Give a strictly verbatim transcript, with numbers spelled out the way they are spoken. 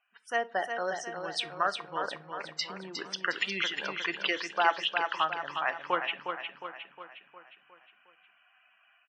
said that Ellison was remarkable and will continue its profusion of good gifts lavished upon him by fortune.